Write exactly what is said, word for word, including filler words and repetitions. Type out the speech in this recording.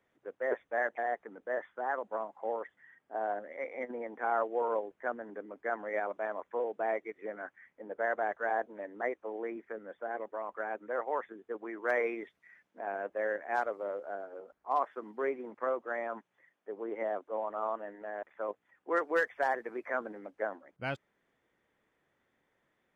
the best bareback and the best saddle bronc horse uh, in the entire world coming to Montgomery, Alabama, full baggage in a, in the bareback riding and Maple Leaf in the saddle bronc riding. They're horses that we raised. Uh, they're out of a, a awesome breeding program that we have going on, and uh, so we're we're excited to be coming to Montgomery. That's